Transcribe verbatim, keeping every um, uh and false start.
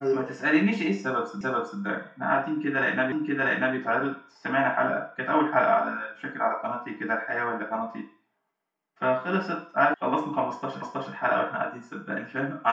ما تسألنيش إيه السبب السبب صدّقني، إحنا قاعدين كده لقيناه كده لقيناه بيتعرض، سمعنا حلقة، كانت أول حلقة على مش فاكر على قناتي كده الحياة والّا قناتي، فخلصت عارف خلّصنا خمستاشر خمستاشر حلقة وإحنا قاعدين صدّقني فاهم،